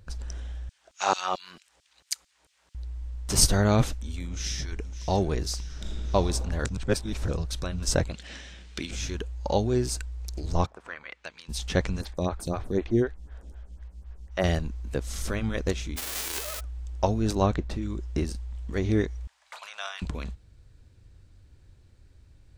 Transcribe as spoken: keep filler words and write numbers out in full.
Um, to start off, you should always, always, and there, especially for I'll explain in a second, but you should always lock the frame rate. That means checking this box off right here, and the frame rate that you always lock it to is right here, twenty-nine point